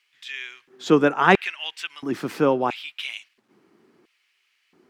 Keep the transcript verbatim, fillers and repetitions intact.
do so that I can ultimately fulfill why he came.